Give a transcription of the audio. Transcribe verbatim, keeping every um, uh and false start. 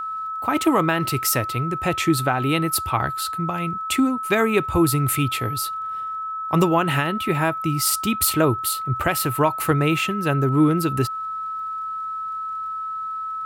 Quite a romantic setting, the Petrus Valley and its parks combine two very opposing features. On the one hand, you have these steep slopes, impressive rock formations, and the ruins of the